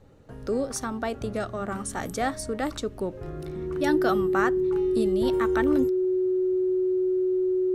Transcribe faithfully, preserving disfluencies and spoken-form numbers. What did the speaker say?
satu sampai tiga orang saja sudah cukup. Yang keempat, ini akan men-